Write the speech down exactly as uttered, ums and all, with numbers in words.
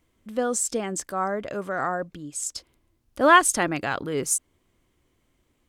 Vil stands guard over our beast. The last time I got loose,